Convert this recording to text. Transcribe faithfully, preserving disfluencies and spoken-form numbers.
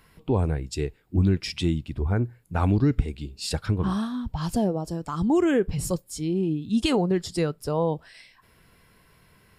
또 하나 이제 오늘 주제이기도 한 나무를 베기 시작한 겁니다. 아, 맞아요. 맞아요. 나무를 뱄었지. 이게 오늘 주제였죠.